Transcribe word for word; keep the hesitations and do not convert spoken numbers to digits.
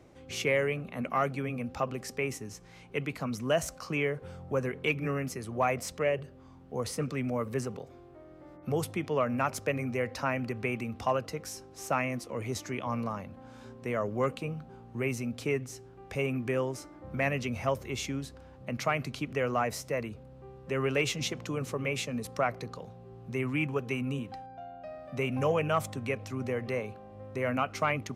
sharing, and arguing in public spaces, it becomes less clear whether ignorance is widespread or simply more visible. Most people are not spending their time debating politics, science, or history online. They are working, raising kids, paying bills, managing health issues, and trying to keep their lives steady. Their relationship to information is practical. They read what they need. They know enough to get through their day. They are not trying to